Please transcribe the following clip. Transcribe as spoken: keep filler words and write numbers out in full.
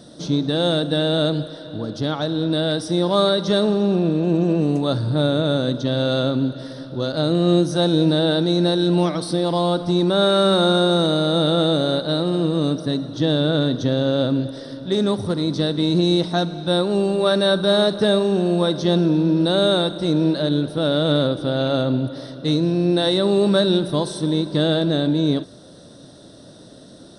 شدادا وجعلنا سراجا وهاجا وأنزلنا من المعصرات ماء ثجاجا لنخرج به حبا ونباتا وجنات ألفافا إن يوم الفصل كان ميقاتا